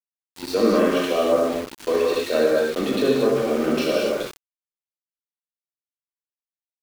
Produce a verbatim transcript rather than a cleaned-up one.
Die Sonneneinstrahlung, die Feuchtigkeit und die Temperatur entscheidend.